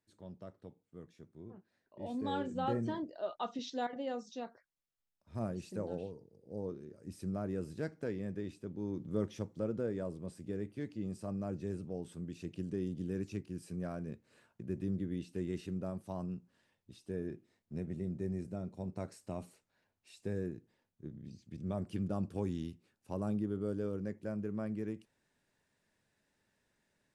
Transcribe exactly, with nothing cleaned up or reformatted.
kontak top workshop'u. Onlar işte zaten den... afişlerde yazacak. Ha işte isimler. o o isimler yazacak da yine de işte bu workshopları da yazması gerekiyor ki insanlar cezbolsun bir şekilde ilgileri çekilsin yani. Dediğim gibi işte Yeşim'den fan, işte ne bileyim Deniz'den kontak staff, işte bilmem kimden poi falan gibi böyle örneklendirmen gerek.